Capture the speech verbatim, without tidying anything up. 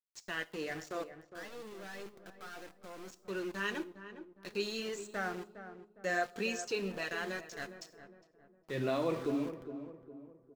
start ചെയ്യാം. So I invite Father Thomas Kurundhanam. He is um, the priest in Berala Church. എല്ലാവർക്കും